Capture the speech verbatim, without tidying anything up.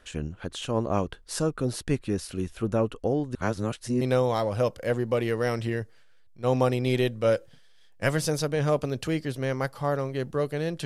had shone out so conspicuously throughout all the Asnarty. You know, I will help everybody around here. No money needed, but ever since I've been helping the tweakers, man, my car don't get broken into.